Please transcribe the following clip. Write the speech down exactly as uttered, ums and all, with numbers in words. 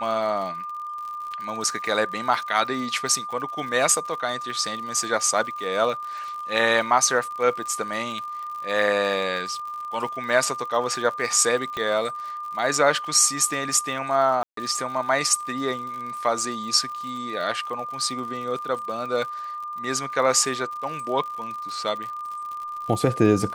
uma, uma música que ela é bem marcada e, tipo assim, quando começa a tocar Enter Sandman, você já sabe que é ela. É, Master of Puppets também, é, quando começa a tocar você já percebe que é ela. Mas eu acho que o System, eles têm uma, eles têm uma maestria em fazer isso que acho que eu não consigo ver em outra banda, mesmo que ela seja tão boa quanto, sabe? Com certeza.